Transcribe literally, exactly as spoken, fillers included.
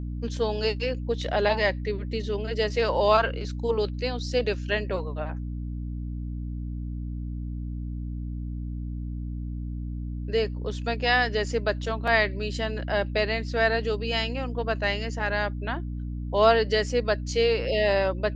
होंगे, कुछ अलग एक्टिविटीज होंगे, जैसे और स्कूल होते हैं उससे डिफरेंट होगा। देख उसमें क्या, जैसे बच्चों का एडमिशन, पेरेंट्स वगैरह जो भी आएंगे उनको बताएंगे सारा अपना, और जैसे बच्चे बच्चे